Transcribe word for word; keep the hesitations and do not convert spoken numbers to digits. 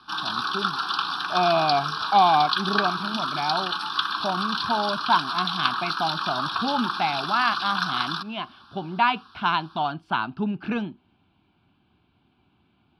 สองทุ่มเอ่อเอ่อรวมทั้งหมดแล้วผมโทรสั่งอาหารไปตอนสองทุ่มแต่ว่าอาหารเนี่ยผมได้ทานตอนสามทุ่มครึ่ง